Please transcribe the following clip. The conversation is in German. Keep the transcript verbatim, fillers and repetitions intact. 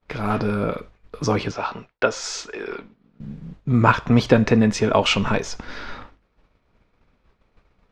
Grade solche Sachen. Das, äh, macht mich dann tendenziell auch schon heiß.